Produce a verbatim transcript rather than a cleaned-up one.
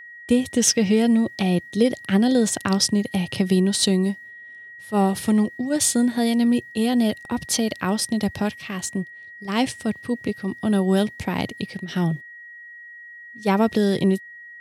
Det, du skal høre nu, er et lidt anderledes afsnit af Kan Venus synge. For for nogle uger siden havde jeg nemlig æren af at optage et afsnit af podcasten live for et publikum under World Pride i København. Jeg var blevet inviteret